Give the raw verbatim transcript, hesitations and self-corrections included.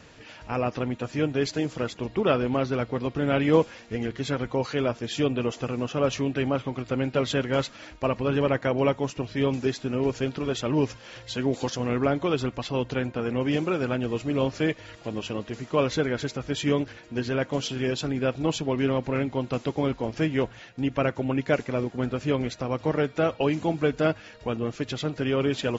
a la tramitación de esta infraestructura, además del acuerdo plenario en el que se recoge la cesión de los terrenos a la Xunta y más concretamente al Sergas para poder llevar a cabo la construcción de este nuevo centro de salud. Según José Manuel Blanco, desde el pasado treinta de noviembre del año dos mil once, cuando se notificó al Sergas esta cesión, desde la Consejería de Sanidad no se volvieron a poner en contacto con el Concello, ni para comunicar que la documentación estaba correcta o incompleta, cuando en fechas anteriores y a los